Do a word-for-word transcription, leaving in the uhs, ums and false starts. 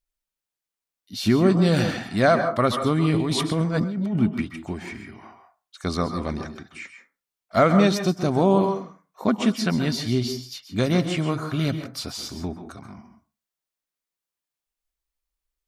— Сегодня я, Прасковья Осиповна, не буду пить кофею, — сказал Иван Яковлевич. — А вместо того хочется мне съесть горячего хлебца с луком.